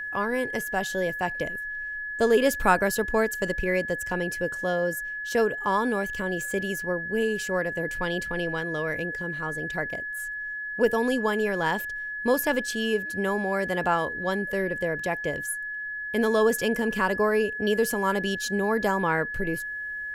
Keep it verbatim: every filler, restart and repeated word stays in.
aren't especially effective. The latest progress reports for the period that's coming to a close showed all North County cities were way short of their twenty twenty-one lower income housing targets. With only one year left, most have achieved no more than about one-third of their objectives. In the lowest income category, neither Solana Beach nor Del Mar produced